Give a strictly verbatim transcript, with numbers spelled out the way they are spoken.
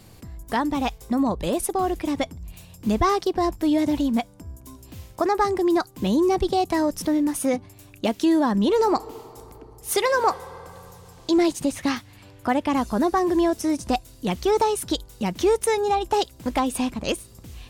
頑張れ野茂ベースボールクラブ、ネバーギブアップユアドリーム。この番組のメインナビゲーターを務めます野球は見るのもするのもいまいちですが、これからこの番組を通じて野球大好き野球通になりたい向井さやかです。